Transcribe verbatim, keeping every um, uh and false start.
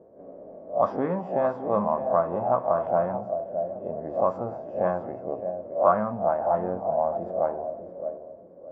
Australian shares firmed on Friday, helped by giants in resources shares which were buoyant by higher commodities prices.